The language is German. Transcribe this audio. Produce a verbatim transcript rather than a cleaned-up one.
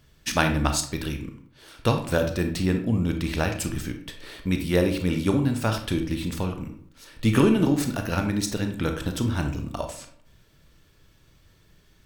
Schweinemast betrieben. Dort werde den Tieren unnötig Leid zugefügt, mit jährlich millionenfach tödlichen Folgen. Die Grünen rufen Agrarministerin Glöckner zum Handeln auf.